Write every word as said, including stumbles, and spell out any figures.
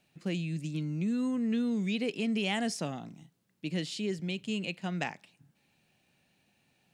play you the new, new Rita Indiana song because she is making a comeback.